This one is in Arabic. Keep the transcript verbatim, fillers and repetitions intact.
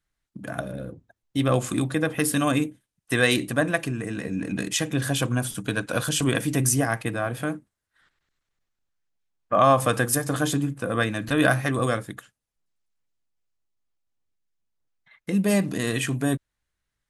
يبقى وفوقيه وكده، بحيث ان هو ايه، تبقى تبان لك ال... ال... ال... ال- شكل الخشب نفسه كده. الخشب بيبقى فيه تجزيعه كده، عارفها؟ اه، فتجزيعه الخشب دي بتبقى باينه، ده بيبقى حلو قوي على فكره. الباب، آه، شباك.